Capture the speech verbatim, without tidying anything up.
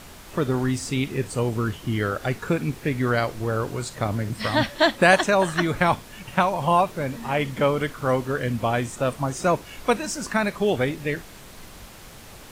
for the receipt, it's over here. I couldn't figure out where it was coming from. That tells you how how often I go to Kroger and buy stuff myself. But this is kind of cool. They they're